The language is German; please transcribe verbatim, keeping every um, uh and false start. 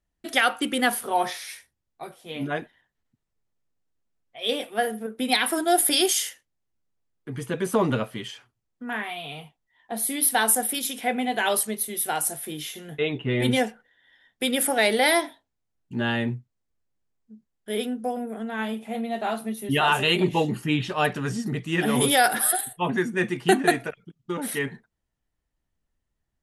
Glaubt, ich bin ein Frosch. Okay. Nein, Ey, was- bin ich einfach nur ein Fisch? du bist ein besonderer Fisch. Mei. Ein Süßwasserfisch, ich kenne mich nicht aus mit Süßwasserfischen. Den Bin ich, kennst. bin ich Forelle? Nein. Regenbogen? Nein, ich kenne mich nicht aus mit Ja, Süßwasserfischen. Regenbogenfisch, Alter, was ist mit dir los? Ja. Du brauchst jetzt nicht die Kinderliteratur durchgehen.